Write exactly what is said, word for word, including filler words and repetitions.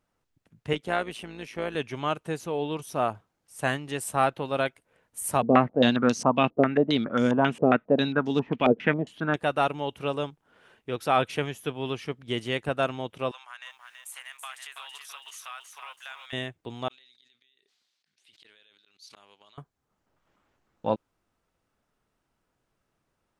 Peki abi şimdi şöyle cumartesi olursa sence saat olarak sabah yani böyle sabahtan dediğim öğlen saatlerinde buluşup akşam üstüne kadar mı oturalım? Yoksa akşamüstü buluşup geceye kadar mı oturalım? Hani senin bahçede olursa bu saat problem mi? Bunlarla ilgili bir fikir verebilir misin abi bana?